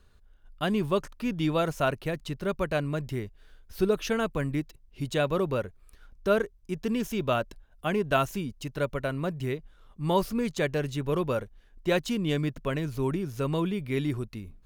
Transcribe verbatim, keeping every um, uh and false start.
आणि वक्त की दीवार सारख्या चित्रपटांमध्ये सुलक्षणा पंडित हिच्याबरोबर, तर इतनी सी बात आणि दासी चित्रपटांमध्ये मौसमी चॅटर्जीबरोबर त्याची नियमितपणे जोडी जमवली गेली होती.